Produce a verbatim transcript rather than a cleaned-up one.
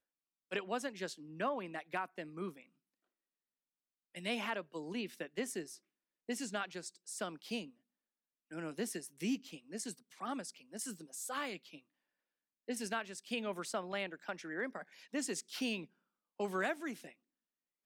But it wasn't just knowing that got them moving. And they had a belief that this is, this is not just some king. No, no, this is the king. This is the promised king. This is the Messiah king. This is not just king over some land or country or empire. This is king over everything.